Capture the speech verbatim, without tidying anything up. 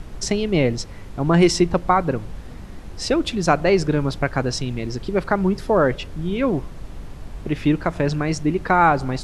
cem mililitros. É uma receita padrão. Se eu utilizar dez gramas para cada cem mililitros aqui, vai ficar muito forte. E eu prefiro cafés mais delicados, mais